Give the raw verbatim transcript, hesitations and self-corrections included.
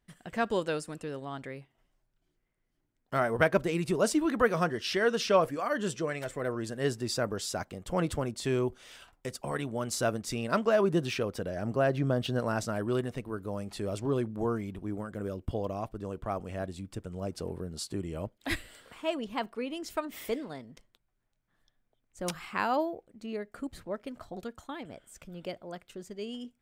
A couple of those went through the laundry. All right, we're back up to eighty-two. Let's see if we can break one hundred. Share the show. If you are just joining us for whatever reason, it is December second, twenty twenty-two. It's already one seventeen. I'm glad we did the show today. I'm glad you mentioned it last night. I really didn't think we were going to. I was really worried we weren't going to be able to pull it off, but the only problem we had is you tipping lights over in the studio. Hey, we have greetings from Finland. So how do your coops work in colder climates? Can you get electricity